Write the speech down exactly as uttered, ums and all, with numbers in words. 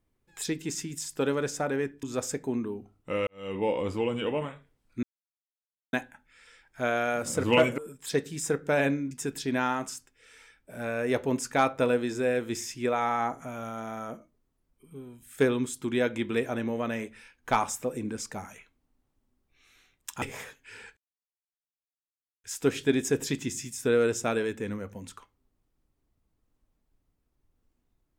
tři tisíce sto devadesát devět za sekundu. E, zvolení Obamy? Ne. E, srpen, zvolení... třetí srpen dva tisíce třináct e, japonská televize vysílá e, film studia Ghibli animovaný Castle in the Sky. A sto čtyřicet tři tisíc sto devadesát devět je jenom Japonsko.